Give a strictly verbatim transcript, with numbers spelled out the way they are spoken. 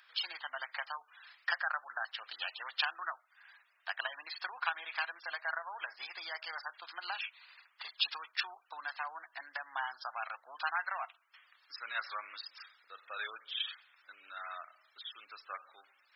ችን የተመለከተው ከቀረቡላቸው ጥያቄዎች አንዱ ነው። ጠቅላይ ሚኒስትሩ ከአሜሪካ ድምጽ ለቀረበው ለዚህ ጥያቄ በሰጡት ምላሽ ትችቶቹ እውነታውን እንደማያንጸባርቁ ተናግረዋል። ሰኔ አስራ አምስት ተጠርጣሪዎች እና እሱን ተስታኩ